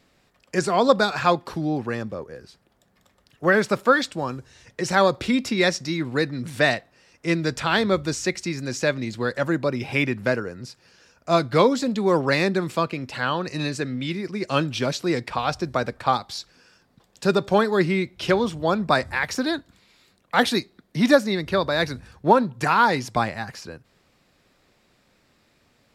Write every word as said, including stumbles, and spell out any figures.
is all about how cool Rambo is. Whereas the first one is how a P T S D-ridden vet in the time of the sixties and the seventies where everybody hated veterans uh, goes into a random fucking town and is immediately unjustly accosted by the cops to the point where he kills one by accident. Actually, he doesn't even kill it by accident. One dies by accident.